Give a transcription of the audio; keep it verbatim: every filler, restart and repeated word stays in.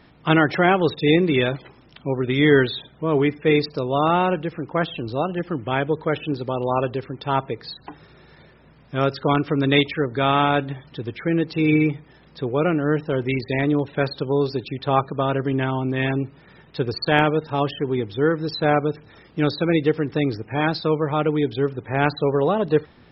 On our travels to India over the years, well, we've faced a lot of different questions, a lot of different Bible questions about a lot of different topics. Now, it's gone from the nature of God to the Trinity to what on earth are these annual festivals that you talk about every now and then, to the Sabbath, how should we observe the Sabbath? You know, so many different things. The Passover, how do we observe the Passover? A lot of different